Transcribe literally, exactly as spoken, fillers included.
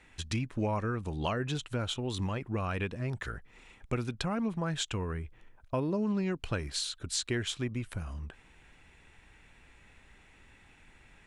Deep water, the largest vessels might ride at anchor, but at the time of my story, a lonelier place could scarcely be found.